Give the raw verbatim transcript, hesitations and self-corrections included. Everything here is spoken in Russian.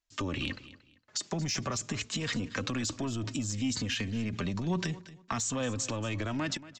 истории. С помощью простых техник, которые используют известнейшие в мире полиглоты, осваивать слова и грамматику